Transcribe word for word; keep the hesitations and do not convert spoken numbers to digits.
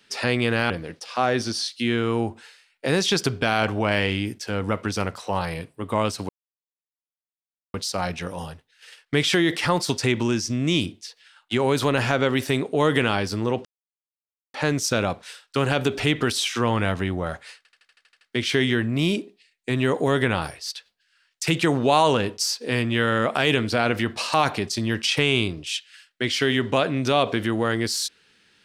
hanging out and their ties askew. And it's just a bad way to represent a client, regardless of which side you're on. Make sure your counsel table is neat. You always want to have everything organized and little pens set up. Don't have the papers strewn everywhere. Make sure you're neat and you're organized. Take your wallets and your items out of your pockets and your change. Make sure you're buttoned up if you're wearing a suit.